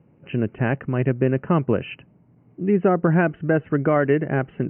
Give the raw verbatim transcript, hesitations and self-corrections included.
such an attack might have been accomplished. These are perhaps best regarded, absent